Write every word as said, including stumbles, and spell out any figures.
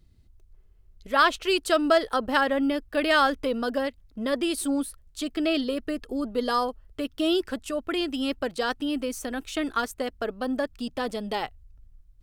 राश्ट्री चंबल अभयारण्य घड़ियाल ते मगर, नदी सूँस, चिकने लेपित ऊदबिलाव ते केईं खचोपड़ें दियें प्रजातियें दे संरक्षण आस्तै प्रबंधत कीता जंदा ऐ।